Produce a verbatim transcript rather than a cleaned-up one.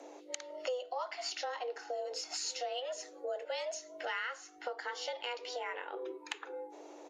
The orchestra includes strings, woodwinds, brass, percussion, and piano.